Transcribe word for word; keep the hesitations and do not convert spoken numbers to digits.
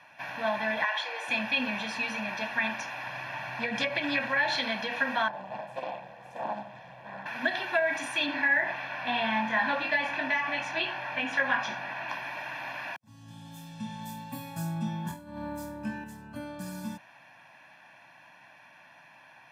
Well, they're actually the same thing. You're just using a different, you're dipping your brush in a different bottle. That's it. So, uh, looking forward to seeing her, and I uh, hope you guys come back next week. Thanks for watching.